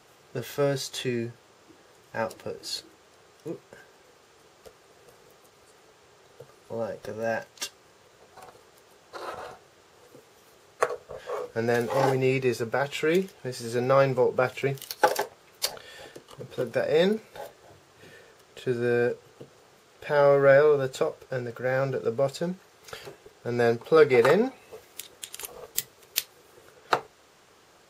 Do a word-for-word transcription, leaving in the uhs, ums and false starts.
the first two outputs. Oop. Like that. And then all we need is a battery. This is a nine volt battery. I'll plug that in to the power rail at the top and the ground at the bottom, and then plug it in.